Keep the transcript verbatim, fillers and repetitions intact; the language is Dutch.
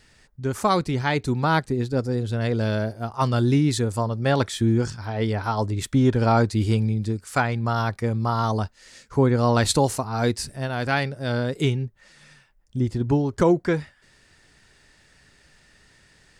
De fout die hij toen maakte is dat in zijn hele uh, analyse van het melkzuur, hij uh, haalde die spier eruit, die ging die natuurlijk fijn maken, malen, gooide er allerlei stoffen uit en uiteindelijk uh, in, liet de boel koken.